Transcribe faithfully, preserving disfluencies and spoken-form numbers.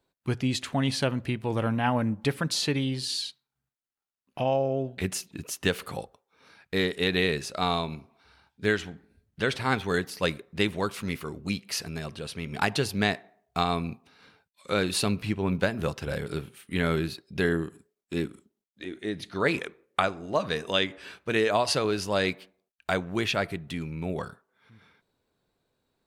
with these twenty-seven people that are now in different cities, all it's it's difficult. It, it is. Um, there's there's times where it's like they've worked for me for weeks and they'll just meet me. I just met um, uh, some people in Bentonville today. You know, is they're it, it, it's great. I love it. Like, but it also is like I wish I could do more.